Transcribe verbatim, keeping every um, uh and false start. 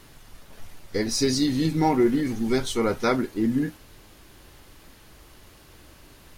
Elle saisit vivement le livre ouvert sur la table et lut.